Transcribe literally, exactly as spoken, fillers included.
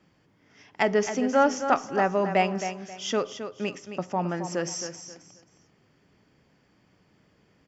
At the single stock level, banks showed mixed performances.